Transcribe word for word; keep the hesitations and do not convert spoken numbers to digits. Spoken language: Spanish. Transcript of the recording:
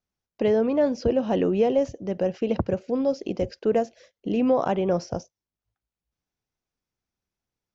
Predominan suelos aluviales de perfiles profundos y texturas limo-arenosas.